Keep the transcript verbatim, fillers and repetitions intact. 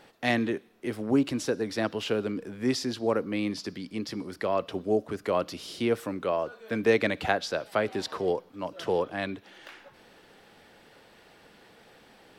And if we can set the example, show them this is what it means to be intimate with God, to walk with God, to hear from God, then they're going to catch that. Faith is caught, not taught. And